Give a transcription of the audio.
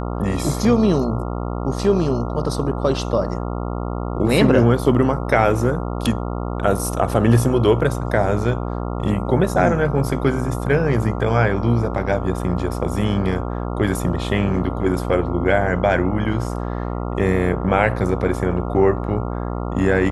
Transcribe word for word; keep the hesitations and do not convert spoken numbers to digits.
Isso. O filme um, o filme um conta sobre qual história? O Lembra? filme um é sobre uma casa que as, a família se mudou pra essa casa e começaram, né, a acontecer coisas estranhas. Então, ah, a luz apagava e acendia sozinha, coisas se mexendo, coisas fora do lugar, barulhos, é, marcas aparecendo no corpo. E aí